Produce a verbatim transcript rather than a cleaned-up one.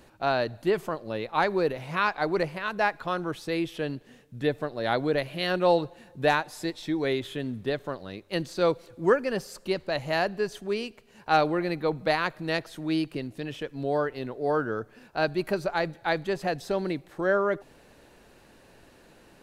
uh, differently, I would ha- I would have had that conversation differently. I would have handled that situation differently. And so we're going to skip ahead this week. Uh, we're going to go back next week and finish it more in order uh, because I've, I've just had so many prayer requests.